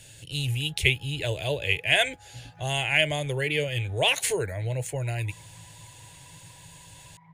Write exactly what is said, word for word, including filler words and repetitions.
E V K E L L A M. Uh, I am on the radio in Rockford on one oh four point nine.